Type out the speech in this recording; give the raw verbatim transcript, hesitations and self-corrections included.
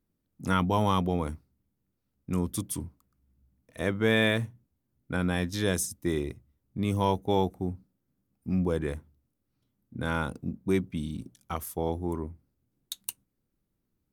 na-agbanwe agbanwe n'ụtụtụ ebe na Naịjirịa site n'ihe ọkụ ọkụ mgbede na mkpebi afọ ọhụrụ.